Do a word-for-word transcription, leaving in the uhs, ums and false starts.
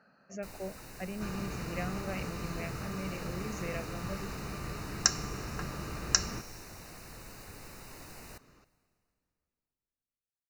neza ko hari n'ibindi biranga imirimo ya kamere uwizera agomba gukora.